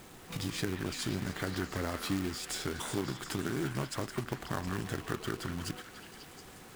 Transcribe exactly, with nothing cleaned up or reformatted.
Dzisiaj właściwie na każdej parafii jest chór, który no, całkiem poprawnie interpretuje tę muzykę.